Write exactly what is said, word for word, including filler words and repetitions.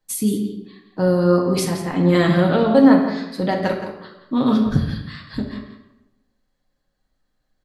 si eh, wisatanya. Heeh, benar, sudah ter Heeh,